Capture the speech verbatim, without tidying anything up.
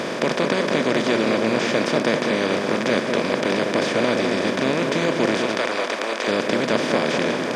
Porto tecnico richiede una conoscenza tecnica del progetto, ma per gli appassionati di tecnologia può risultare una tipologia d'attività facile.